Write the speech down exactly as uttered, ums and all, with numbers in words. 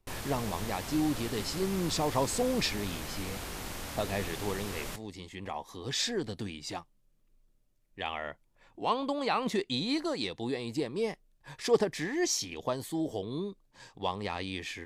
让王家纠结的心稍稍松弛一些。他开始托人给父亲寻找合适的对象。然而王东阳却一个也不愿意见面，说他只喜欢苏红。王雅一时